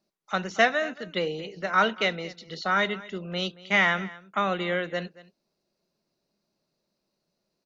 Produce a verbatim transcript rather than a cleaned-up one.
On the seventh day, the alchemist decided to make camp earlier than